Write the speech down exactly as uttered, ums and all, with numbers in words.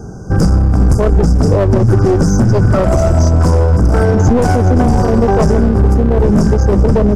for this all the details check the description. If you are facing any kind of problem in booking or remotely settled, then